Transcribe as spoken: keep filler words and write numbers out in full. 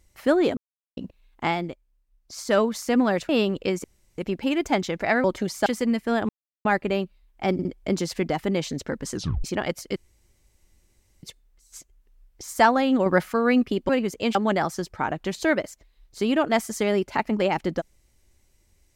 affiliate marketing. And so similar to thing is if you paid attention for everyone who's just in affiliate marketing and, and just for definitions purposes, you know, it's, it's, it's selling or referring people who's in someone else's product or service. So you don't necessarily technically have to